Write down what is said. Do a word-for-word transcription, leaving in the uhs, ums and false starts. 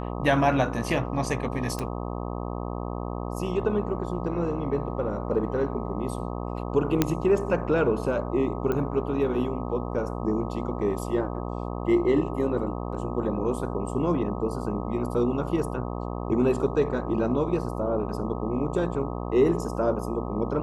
llamar la atención. No sé qué opinas tú. Sí, yo también creo que es un tema de un invento para, para evitar el compromiso, porque ni siquiera está claro. O sea, eh, por ejemplo, el otro día veía un podcast de un chico que decía que él tiene una relación poliamorosa con su novia. Entonces habían estado en una fiesta, en una discoteca, y la novia se estaba besando con un muchacho, él se estaba besando con otra